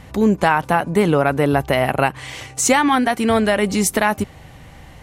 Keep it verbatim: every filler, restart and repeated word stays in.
puntata dell'Ora della Terra. Siamo andati in onda registrati